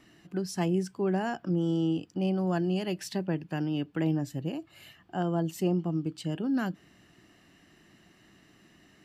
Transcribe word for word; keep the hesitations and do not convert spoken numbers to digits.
ఇప్పుడు సైజ్ కూడా మీ నేను వన్ ఇయర్ ఎక్స్ట్రా పెడతాను ఎప్పుడైనా సరే. వాళ్ళు సేమ్ పంపించారు. నాకు